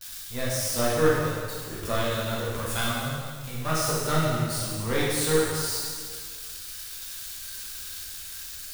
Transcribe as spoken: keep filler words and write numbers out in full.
Yes, I heard of it, replied another profoundly. He must have done you some great service.